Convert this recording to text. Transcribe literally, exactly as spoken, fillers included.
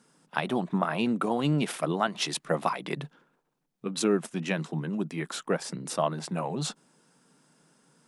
"I don't mind going if a lunch is provided," observed the gentleman with the excrescence on his nose.